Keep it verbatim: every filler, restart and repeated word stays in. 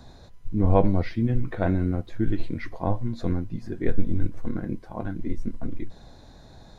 Nur haben Maschinen keine natürlichen Sprachen, sondern diese werden ihnen von mentalen Wesen angeboten.